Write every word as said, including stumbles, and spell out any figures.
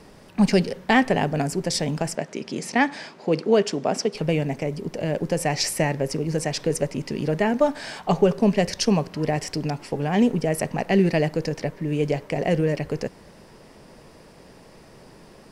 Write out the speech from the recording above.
Úgyhogy általában az utasaink azt vették észre, hogy olcsóbb az, hogyha bejönnek egy utazás szervező vagy utazás közvetítő irodába, ahol komplett csomagtúrát tudnak foglalni, ugye ezek már előre lekötött repülőjegyekkel, előre lekötött